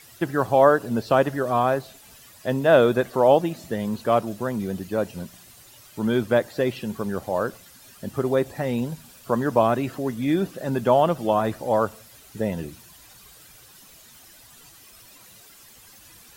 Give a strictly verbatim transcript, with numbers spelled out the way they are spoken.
of your heart and the sight of your eyes, and know that for all these things God will bring you into judgment. Remove vexation from your heart, and put away pain from your body, for youth and the dawn of life are vanity.